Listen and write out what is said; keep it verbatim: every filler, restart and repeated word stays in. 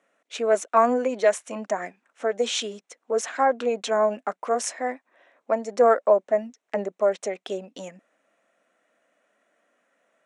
She was only just in time, for the sheet was hardly drawn across her when the door opened and the porter came in.